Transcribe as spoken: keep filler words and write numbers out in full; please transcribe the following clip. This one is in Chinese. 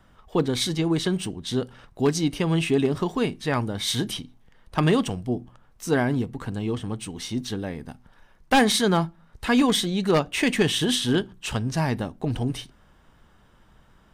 或者世界卫生组织、国际天文学联合会这样的实体，它没有总部，自然也不可能有什么主席之类的。但是呢，它又是一个确确实实存在的共同体。